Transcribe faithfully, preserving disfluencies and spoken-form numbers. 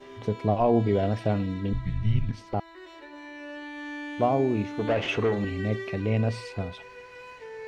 تطلعوا بيبقى مثلا من بالليل الساعة، يطلعوا يشوفوا بقى الشروق من هناك. كان ليا ناس